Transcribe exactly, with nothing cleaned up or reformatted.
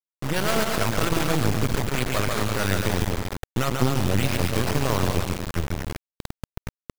ఎలా చెంపల మీద ముద్దు పెట్టి పలకరించాలంటే నాకు మరీ సంతోషంగా ఉంటుంది.